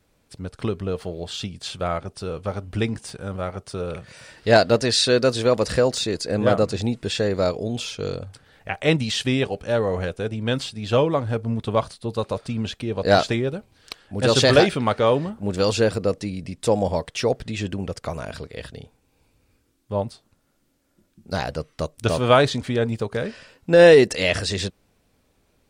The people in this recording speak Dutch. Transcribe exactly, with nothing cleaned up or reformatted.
met club level seats waar het, uh, waar het blinkt en waar het... Uh... Ja, dat is, uh, dat is wel wat geld zit. En, ja. Maar dat is niet per se waar ons... Uh... Ja, en die sfeer op Arrowhead. Hè? Die mensen die zo lang hebben moeten wachten totdat dat team eens een keer wat ja. presteerde. Moet en wel ze zeggen, bleven maar komen. Ik moet wel zeggen dat die, die Tomahawk Chop die ze doen, dat kan eigenlijk echt niet. Want? Nou ja, dat, dat, de dat... verwijzing vind jij niet oké? Okay? Nee, het, ergens is het